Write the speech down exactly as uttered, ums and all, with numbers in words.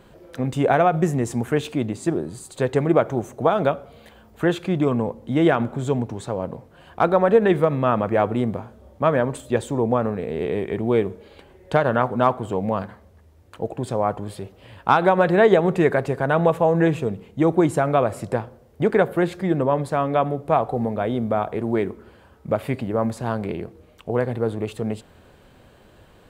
nti alaba business mu Fresh Kid temuli batuufu kubanga Fresh Kid ono ye yamukuza omutuusa wano agamba tenda iva mama bya bulimba mama yamutu yasula omwana eruweru tata nakuza omwana okutuusa watuuse agamba tera yamuteekateeka namwa foundation y'okweyisanga abasita jukira Fresh Kid ono bamusanga mu paako omwo ng'ayimba eruweru bafiki gye bamusanga eyo okulabika nti bazuula ekitone